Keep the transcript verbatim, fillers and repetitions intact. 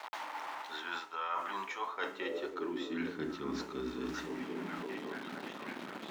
Звезда, блин, что хотите, карусель хотел сказать.